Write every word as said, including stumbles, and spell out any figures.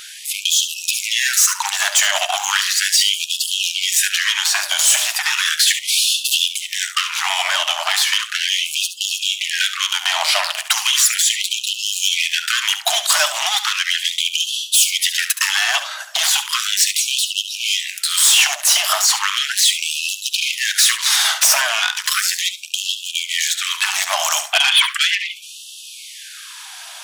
Candidature au législatif, effectuer ne cesse de susciter des réactions. L'adjoint au maire de Bressuire, Claude May en charge du tourisme, Denis contrairement à l'Amérique, étiquette L R et The Prince, si anti-rassemblement national. Salle du président, justement, dernier parolo. Allez, on peut y aller.